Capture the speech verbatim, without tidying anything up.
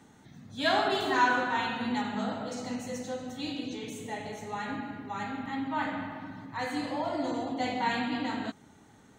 Here we have a binary number which consists of three digits, that is one, one and one. As you all know that binary number